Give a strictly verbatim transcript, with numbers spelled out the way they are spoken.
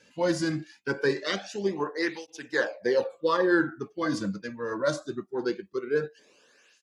poison that they actually were able to get. They acquired the poison, but they were arrested before they could put it in.